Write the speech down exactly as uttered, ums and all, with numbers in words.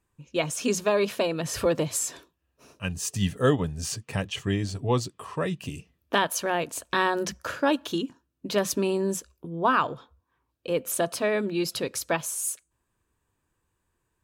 Yes, he's very famous for this. And Steve Irwin's catchphrase was crikey. That's right. And crikey just means wow. It's a term used to express